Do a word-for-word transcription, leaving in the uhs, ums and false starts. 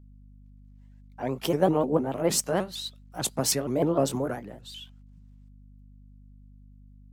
En queden algunes restes, especialment les muralles.